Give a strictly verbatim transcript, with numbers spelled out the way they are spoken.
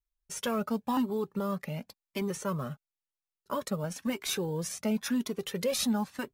Historical Byward Market, in the summer. Ottawa's rickshaws stay true to the traditional foot